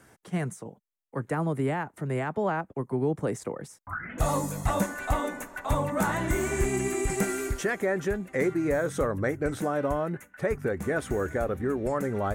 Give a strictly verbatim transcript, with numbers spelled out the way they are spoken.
cancel, or download the app from the Apple App or Google Play stores. Oh, oh, oh, O'Reilly. Check engine, A B S, or maintenance light on? Take the guesswork out of your warning light